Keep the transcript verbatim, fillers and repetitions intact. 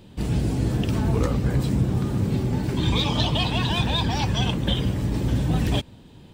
What up, Benji?